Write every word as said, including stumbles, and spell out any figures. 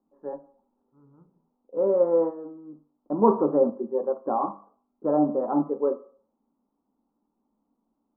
Sì. Mm-hmm. E, è molto semplice in realtà, chiaramente anche quel